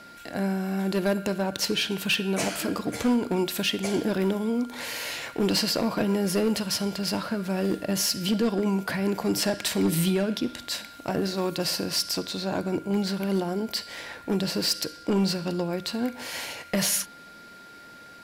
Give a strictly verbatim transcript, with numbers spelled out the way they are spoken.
äh, der Wettbewerb zwischen verschiedenen Opfergruppen und verschiedenen Erinnerungen. Und das ist auch eine sehr interessante Sache, weil es wiederum kein Konzept von Wir gibt. Also das ist sozusagen unser Land und das ist unsere Leute. Es